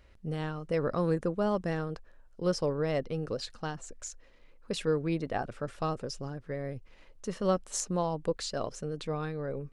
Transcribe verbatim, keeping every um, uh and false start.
Now there were only the well-bound, little-read English classics, which were weeded out of her father's library to fill up the small bookshelves in the drawing-room.